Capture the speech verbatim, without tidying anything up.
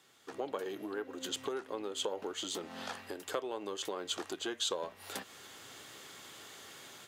one by eight, we were able to just put it on the sawhorses and, and cut along those lines with the jigsaw.